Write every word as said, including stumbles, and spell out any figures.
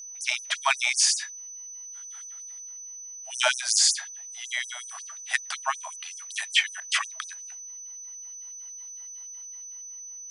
eight twenties was you hit the road, you get your trumpet.